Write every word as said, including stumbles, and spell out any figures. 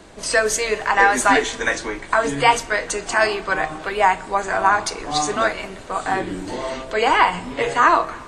so soon, and it I was, was like, literally the next week. I was yeah. desperate to tell you, but uh, but yeah, wasn't allowed to, which is annoying. But um, but yeah, it's out.